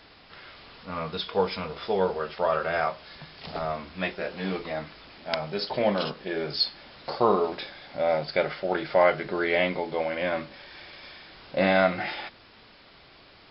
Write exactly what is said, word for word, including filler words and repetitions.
uh, this portion of the floor where it's rotted out, um, make that new again. Uh, this corner is curved. Uh, it's got a forty-five degree angle going in, and